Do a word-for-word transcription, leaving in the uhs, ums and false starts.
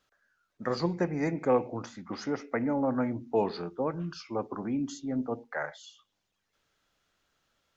Resulta evident que la Constitució espanyola no imposa, doncs, la província en tot cas.